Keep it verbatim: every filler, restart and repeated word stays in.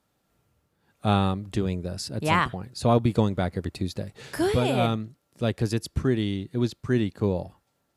um, doing this at yeah. some point. So I'll be going back every Tuesday. Good. But, um, like, because it's pretty, it was pretty cool.